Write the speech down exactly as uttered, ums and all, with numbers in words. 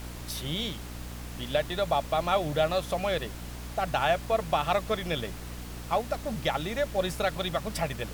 ছি ପିଲାଟିର ବାପା ମା ଉଡ଼ାଣ ସମୟରେ ତା' ଡାଏପର ବାହାର କରିନେଲେ ଆଉ ତାକୁ ଗ୍ୟାଲିରେ ପରିସ୍ରା କରିବାକୁ ଛାଡ଼ିଦେଲେ।